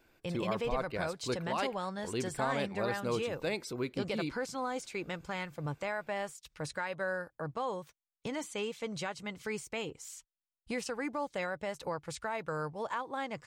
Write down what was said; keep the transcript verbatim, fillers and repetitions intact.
An to innovative our podcast. approach Click to mental like, wellness designed around let us know you. What you think so we can You'll keep... get a personalized treatment plan from a therapist, prescriber, or both in a safe and judgment-free space. Your Cerebral therapist or prescriber will outline a